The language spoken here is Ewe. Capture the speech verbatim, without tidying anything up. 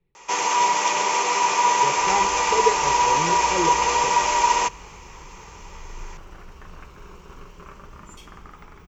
Ɖeka kpe ɖe eve ŋu ele etɔ̃.